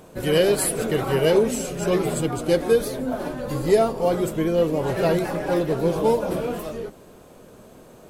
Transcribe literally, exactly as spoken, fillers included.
Κυραιές, στους Κερκυραίους, σε όλους τους επισκέπτες, υγεία, ο Άγιος Πυρίδωρος να βοηθάει όλο τον κόσμο.